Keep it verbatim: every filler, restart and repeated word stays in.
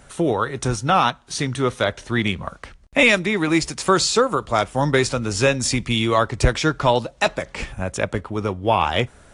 four, it does not seem to affect three D Mark. A M D released its first server platform based on the Zen C P U architecture called EPYC. That's EPYC with a Y.